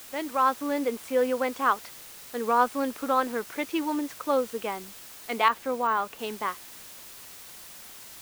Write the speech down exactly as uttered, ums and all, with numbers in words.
Then Rosalind and Celia went out, and Rosalind put on her pretty woman's clothes again, and after a while came back.